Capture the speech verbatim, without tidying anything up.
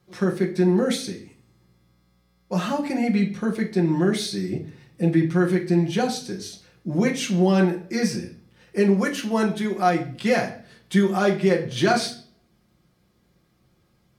perfect in mercy. Well, how can he be perfect in mercy and be perfect in justice? Which one is it? And which one do I get? Do I get just